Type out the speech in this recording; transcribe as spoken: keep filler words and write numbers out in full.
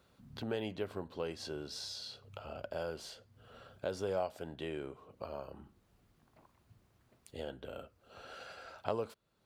to many different places, uh, as as they often do. Um, and uh, I look